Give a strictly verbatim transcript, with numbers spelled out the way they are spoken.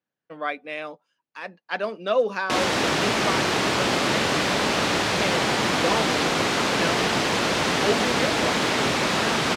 right now. I I don't know how anybody can go, you know, over your life.